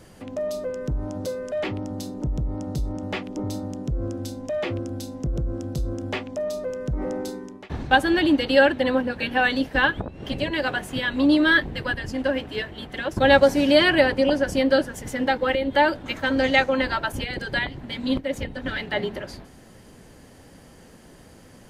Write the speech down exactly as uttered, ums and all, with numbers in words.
Pasando al interior tenemos lo que es la valija, que tiene una capacidad mínima de cuatrocientos veintidós litros, con la posibilidad de rebatir los asientos a sesenta cuarenta, dejándola con una capacidad total de mil trescientos noventa litros.